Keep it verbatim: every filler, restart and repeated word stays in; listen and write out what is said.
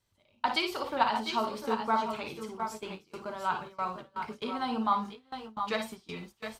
I do sort of feel like as a child you still gravitate towards things you're gonna like when you're older, because even though your mum dresses you and